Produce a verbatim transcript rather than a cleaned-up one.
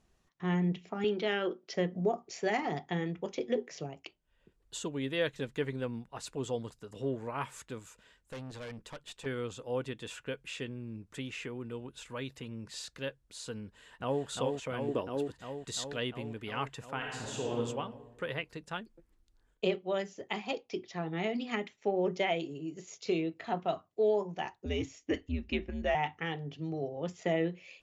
and find out uh, what's there and what it looks like. So were you there kind of giving them, I suppose, almost the whole raft of things around touch tours, audio description, pre-show notes, writing scripts, and all sorts oh, around oh, oh, oh, describing oh, maybe oh, artifacts oh, and so on as well? Pretty hectic time? It was a hectic time. I only had four days to cover all that list that you've given there and more. So